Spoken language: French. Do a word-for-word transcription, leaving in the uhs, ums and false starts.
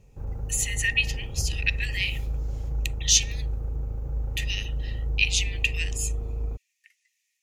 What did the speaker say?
Ses habitants sont appelés Gimontois et Gimontoises.